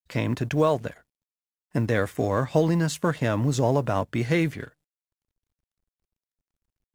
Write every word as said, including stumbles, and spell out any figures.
came to dwell there, and therefore holiness for him was all about behavior.